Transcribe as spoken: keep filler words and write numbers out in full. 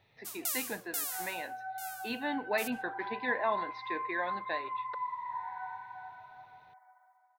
execute sequences of commands, even waiting for particular elements to appear on the page.